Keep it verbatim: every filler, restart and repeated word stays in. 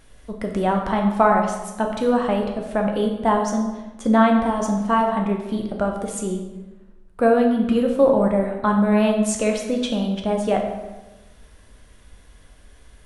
Look at the alpine forests up to a height of from eight thousand to nine thousand five hundred feet above the sea, growing in beautiful order on moraines scarcely changed as yet.